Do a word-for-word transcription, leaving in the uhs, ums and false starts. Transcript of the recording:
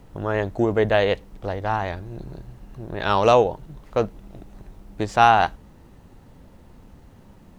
ทำไมอย่างกูไปไดเอทอะไรได้อะไม่เอาแล้วก็พิซซ่า